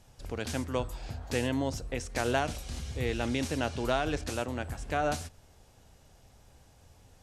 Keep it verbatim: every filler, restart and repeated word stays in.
Por ejemplo, tenemos escalar el ambiente natural, escalar una cascada.